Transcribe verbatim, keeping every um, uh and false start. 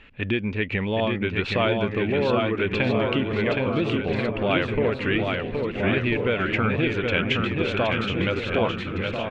It didn't take him long to decide that the Lord would attend to keeping up a visible supply of poetry, and that he had better turn his attention to the stocks and methodists.